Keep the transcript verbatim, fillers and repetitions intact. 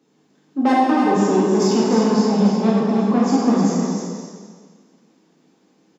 But others say this reforms may have negative consequences.